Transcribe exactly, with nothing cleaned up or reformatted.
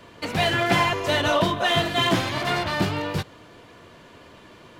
It's been